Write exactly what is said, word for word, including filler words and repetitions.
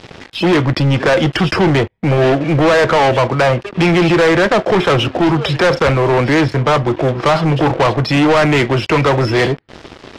uye kuti nyika itutume munguva yakaoma kudai. Dingindira iri rakakosha zvikuru tichitarisa nhoroondo yeZimbabwe kubva mukurwa kuti iwane kuzvitonga kuzere.